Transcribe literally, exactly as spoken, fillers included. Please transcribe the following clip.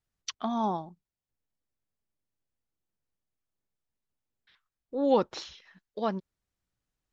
哦，我天，哇，